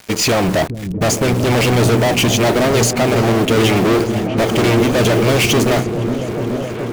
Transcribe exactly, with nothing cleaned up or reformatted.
policjanta. Następnie możemy zobaczyć nagranie z kamer monitoringu, na którym widać, jak mężczyzna